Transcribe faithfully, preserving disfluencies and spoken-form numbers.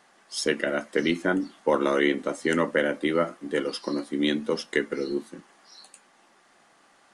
Se caracterizan por la orientación operativa de los conocimientos que producen.